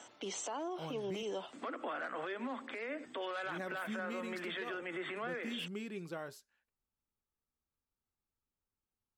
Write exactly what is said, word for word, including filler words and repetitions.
pisados y hundidos. Bueno, pues ahora nos vemos que todas las plazas dos mil dieciocho dos mil diecinueve.